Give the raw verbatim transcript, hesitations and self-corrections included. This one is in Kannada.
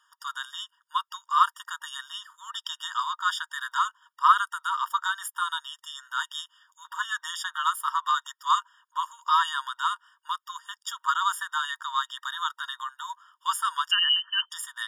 ತ್ವದಲ್ಲಿ ಮತ್ತು ಆರ್ಥಿಕತೆಯಲ್ಲಿ ಹೂಡಿಕೆಗೆ ಅವಕಾಶ ತೆರೆದ ಭಾರತದ ಅಫಘಾನಿಸ್ತಾನ ನೀತಿಯಿಂದಾಗಿ ಉಭಯ ದೇಶಗಳ ಸಹಭಾಗಿತ್ವ ಬಹು ಆಯಾಮದ ಮತ್ತು ಹೆಚ್ಚು ಭರವಸೆದಾಯಕವಾಗಿ ಪರಿವರ್ತನೆಗೊಂಡು ಹೊಸ ಮಜಲಿಗೆ ಸೃಷ್ಟಿಸಿದೆ.